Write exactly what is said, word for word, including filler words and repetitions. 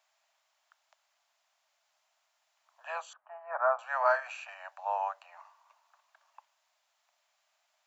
детские развивающие блоги